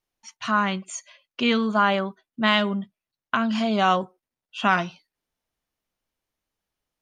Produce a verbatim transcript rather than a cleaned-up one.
paent, gulddail, mewn, angheuol, rhai.